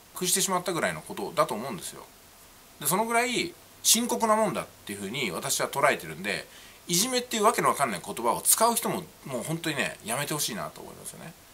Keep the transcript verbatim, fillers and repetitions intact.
くしてしまったぐらいのことだと思うんですよ。でそのぐらい深刻なもんだっていうふうに私は捉えてるんで、いじめっていうわけのわかんない言葉を使う人ももう本当にねやめてほしいなと思いますよね。